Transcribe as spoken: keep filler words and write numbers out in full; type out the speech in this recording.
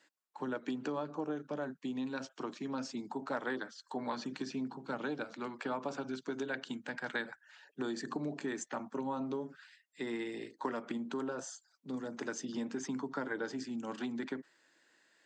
Colapinto va a correr para Alpine en las próximas cinco carreras. ¿Cómo así que cinco carreras? Lo que va a pasar después de la quinta carrera. Lo dice como que están probando eh, Colapinto las, durante las siguientes cinco carreras y si no rinde, que